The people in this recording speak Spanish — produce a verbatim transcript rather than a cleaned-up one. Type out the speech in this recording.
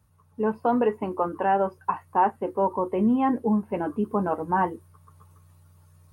Los hombres encontrados hasta hace poco tenían un fenotipo normal.